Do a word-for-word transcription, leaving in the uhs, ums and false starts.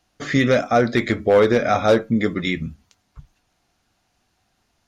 Viele alte Gebäude erhalten geblieben.